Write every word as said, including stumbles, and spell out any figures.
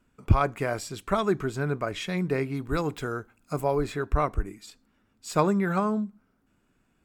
The podcast is proudly presented by Shane Dagey, Realtor of Always Here Properties. Selling your home?